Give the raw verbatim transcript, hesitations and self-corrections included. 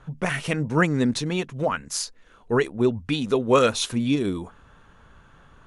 Back and bring them to me at once, or it will be the worse for you."